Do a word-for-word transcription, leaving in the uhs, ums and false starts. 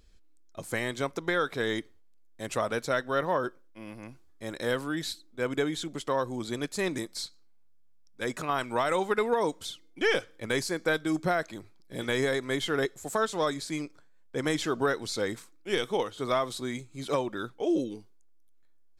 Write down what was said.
a fan jumped the barricade and tried to attack Bret Hart, mm-hmm. and every W W E superstar who was in attendance, they climbed right over the ropes. Yeah. And they sent that dude packing. And they made sure they, for first of all, you see, they made sure Bret was safe. Yeah, of course. Because obviously he's older. Oh.